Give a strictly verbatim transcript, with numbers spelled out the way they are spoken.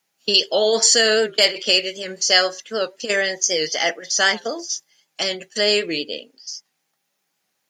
He also dedicated himself to appearances at recitals and play readings.